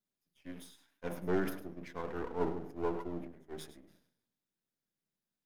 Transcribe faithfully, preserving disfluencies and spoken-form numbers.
Institutes have merged with each other or with local universities.